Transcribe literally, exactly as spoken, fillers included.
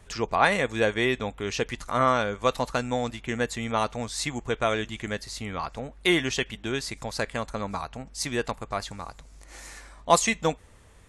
toujours pareil, vous avez donc le chapitre un, euh, votre entraînement en dix kilomètres semi-marathon si vous préparez le dix kilomètres semi-marathon. Et le chapitre deux, c'est consacré à l'entraînement marathon si vous êtes en préparation marathon. Ensuite, donc,